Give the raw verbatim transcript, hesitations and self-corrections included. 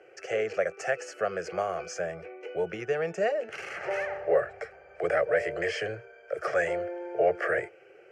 caged like a text from his mom saying, "We'll be there in ten." Work without recognition, acclaim, or praise.